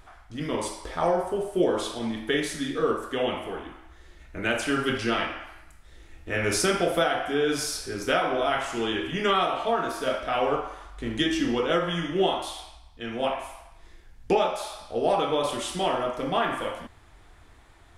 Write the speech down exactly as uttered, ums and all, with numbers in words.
the most powerful force on the face of the earth going for you, and that's your vagina. And the simple fact is, is that will actually, if you know how to harness that power, can get you whatever you want in life. But a lot of us are smart enough to mind fuck you.